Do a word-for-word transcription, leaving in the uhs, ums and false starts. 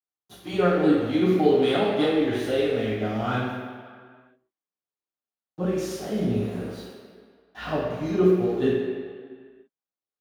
Feet aren't really beautiful to me. I don't get what you're saying there, God. What he's saying is how beautiful it